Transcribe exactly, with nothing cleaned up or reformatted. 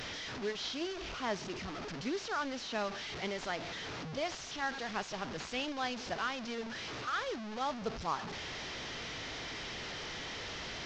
where she has become a producer on this show and is like, this character has to have the same life that I do. I love the plot.